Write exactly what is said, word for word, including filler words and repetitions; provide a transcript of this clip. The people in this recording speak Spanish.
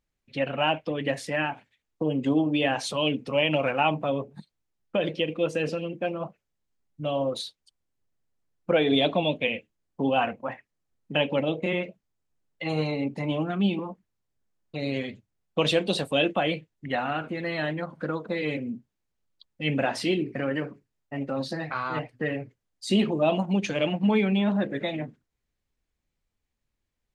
cualquier rato, ya sea con lluvia, sol, trueno, relámpago, cualquier cosa, eso nunca nos, nos prohibía como que jugar, pues. Recuerdo que eh, tenía un amigo que, por cierto, se fue del país, ya tiene años, creo que en, en Brasil, creo yo. Entonces, Ah, este, sí, jugábamos mucho, éramos muy unidos de pequeños.